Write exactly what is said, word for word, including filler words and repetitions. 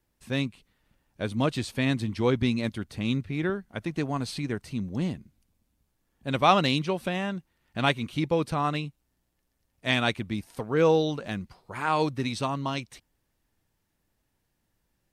think as much as fans enjoy being entertained, Peter, I think they want to see their team win. And if I'm an Angel fan and I can keep Ohtani and I could be thrilled and proud that he's on my team,